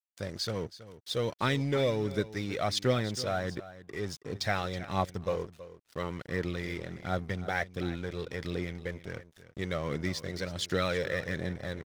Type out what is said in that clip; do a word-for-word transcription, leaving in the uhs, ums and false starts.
thing. So, so I know that the Australian side is Italian off the boat from Italy, and I've been back to Little Italy and been to, you know, these things in Australia, and and, and